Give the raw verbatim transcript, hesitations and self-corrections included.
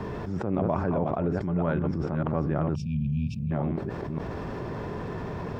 Das ist dann aber halt auch alles manuell, das ist dann quasi alles. Ja, und